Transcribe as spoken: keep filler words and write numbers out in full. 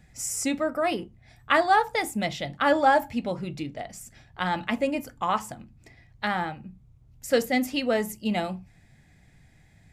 Super great. I love this mission. I love people who do this. Um, I think it's awesome. Um, so since he was, you know,